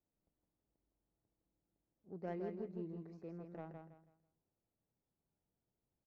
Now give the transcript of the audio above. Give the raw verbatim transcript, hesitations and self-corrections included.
удали будильник в семь утра